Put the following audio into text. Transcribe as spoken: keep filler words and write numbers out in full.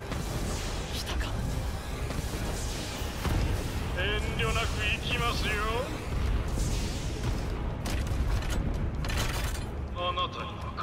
来たか。遠慮なく行きますよ。あなたに